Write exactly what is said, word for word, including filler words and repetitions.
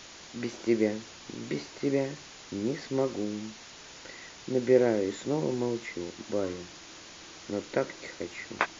Без тебя, без тебя не смогу. Набираю и снова молчу, баю, но так не хочу.